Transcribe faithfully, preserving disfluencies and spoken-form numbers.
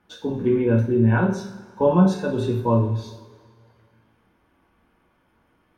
comprimides lineals com els caducifolis.